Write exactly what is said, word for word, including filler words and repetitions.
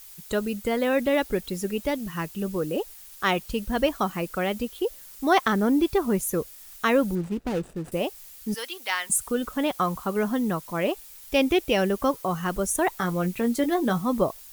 বিশ্ববিদ্যালয়ৰ দ্বাৰা প্ৰতিযোগিতাত ভাগ ল'বলৈ আৰ্থিকভাৱে সহায় কৰা দেখি মই আনন্দিত হৈছোঁ আৰু বুজি পাইছোঁ যে যদি ডাঞ্চ স্কুলখনে অংশগ্ৰহণ নকৰে তেন্তে তেওঁলোকক অহা বছৰ আমন্ত্ৰণ জনোৱা নহ'ব।